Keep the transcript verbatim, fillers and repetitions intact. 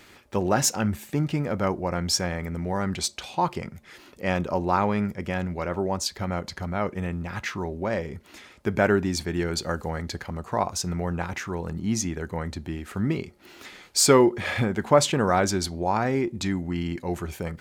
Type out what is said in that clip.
the less I'm thinking about what I'm saying and the more I'm just talking and allowing, again, whatever wants to come out to come out in a natural way, the better these videos are going to come across and the more natural and easy they're going to be for me. So the question arises, why do we overthink